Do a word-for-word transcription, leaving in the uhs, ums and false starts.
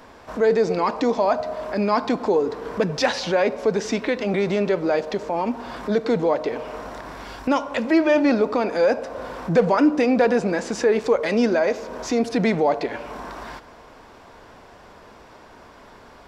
where it is not too hot and not too cold, but just right for the secret ingredient of life to form, liquid water. Now, everywhere we look on Earth, the one thing that is necessary for any life seems to be water.